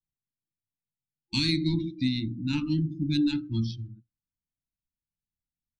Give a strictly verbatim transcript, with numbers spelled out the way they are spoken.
آی گفتی نه عام خوبه نه کاشانه.